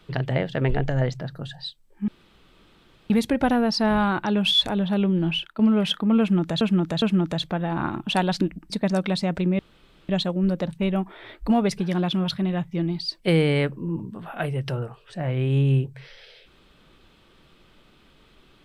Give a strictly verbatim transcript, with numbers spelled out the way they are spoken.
Me encanta, ¿eh? O sea, me encanta dar estas cosas. ¿Y ves preparadas a, a, los, a los alumnos? ¿Cómo los, cómo los notas? ¿Los notas? ¿Los notas para, o sea, las chicas que has dado clase a primero, a segundo, tercero? ¿Cómo ves que llegan las nuevas generaciones? Eh, hay de todo. O sea, hay...